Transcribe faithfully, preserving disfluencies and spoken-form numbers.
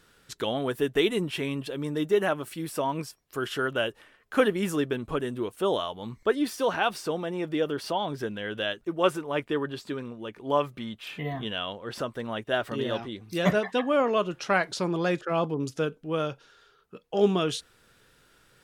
just going with it. They didn't change. I mean, they did have a few songs for sure that could have easily been put into a Phil album, but you still have so many of the other songs in there that it wasn't like they were just doing like Love Beach, yeah. you know, or something like that from yeah. the L P. Yeah, there, there were a lot of tracks on the later albums that were almost